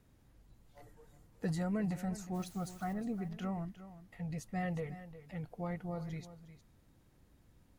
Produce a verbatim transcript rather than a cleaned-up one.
The German defense force was finally withdrawn and disbanded, and quiet was restored.